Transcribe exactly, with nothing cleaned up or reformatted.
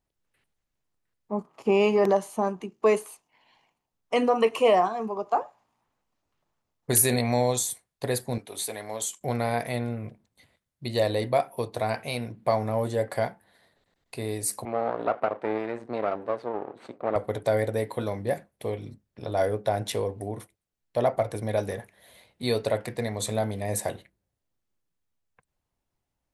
Ok, hola Santi. Pues, ¿en dónde queda? ¿En Bogotá? Pues tenemos tres puntos. Tenemos una en Villa de Leyva, otra en Pauna, Boyacá, que es como la parte de Esmeraldas o sí, como la Puerta Verde de Colombia, todo el, la lado de Otanche, Orbur, toda la parte esmeraldera. Y otra que tenemos en la mina de sal.